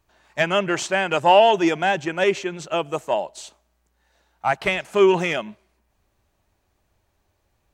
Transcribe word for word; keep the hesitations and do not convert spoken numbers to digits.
and understandeth all the imaginations of the thoughts. I can't fool him.